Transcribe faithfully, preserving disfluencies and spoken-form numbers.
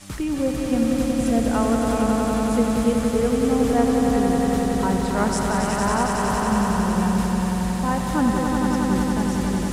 Be with him, said our King, since it will no better be. I trust I have five hundred.